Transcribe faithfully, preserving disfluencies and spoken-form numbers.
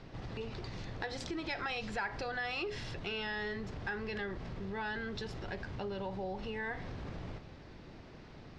I'm just gonna get my X-Acto knife and I'm gonna run just like a little hole here.